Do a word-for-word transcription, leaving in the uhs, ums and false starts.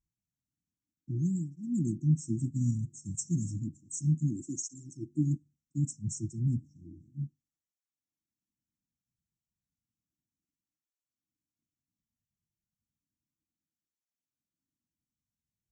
主要因为你当时这个体测的时候跑三高也是需要在多多长时间内跑完。